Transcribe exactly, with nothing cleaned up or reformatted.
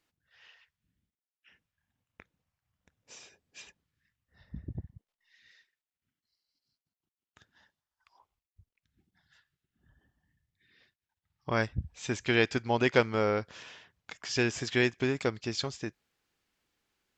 Ouais, c'est ce que j'allais te demander comme, euh, c'est c'est ce que j'allais te poser comme question, c'était